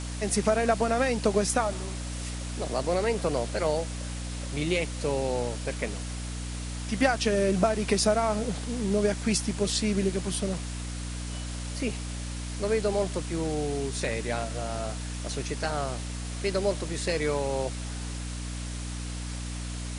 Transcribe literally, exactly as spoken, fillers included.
Pensi farai l'abbonamento quest'anno? No, l'abbonamento no, però biglietto perché no? Ti piace il Bari che sarà, nuovi acquisti possibili che possono? Sì, lo vedo molto più seria, la, la società, vedo molto più serio